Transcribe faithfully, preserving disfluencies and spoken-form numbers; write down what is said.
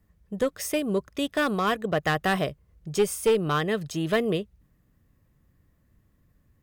दुख से मुक्ति का मार्ग बताता है, जिससे मानव जीवन में